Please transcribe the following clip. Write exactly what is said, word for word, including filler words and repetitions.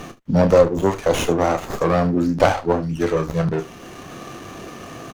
مادر بزرگ کشف حرف دارم روزی ده بار میگه راضیم به